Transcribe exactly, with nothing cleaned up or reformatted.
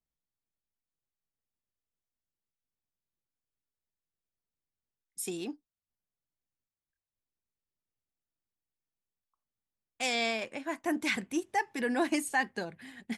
Sí. Eh, es bastante artista, pero no es actor.